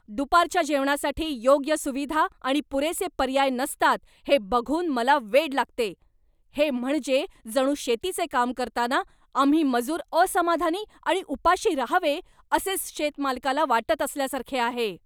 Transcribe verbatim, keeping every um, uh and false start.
दुपारच्या जेवणासाठी योग्य सुविधा आणि पुरेसे पर्याय नसतात हे बघून मला वेड लागते. हे म्हणजे जणू शेतीचे काम करताना आम्ही मजूर असमाधानी आणि उपाशी राहावे असेच शेतमालकाला वाटत असल्यासारखे आहे.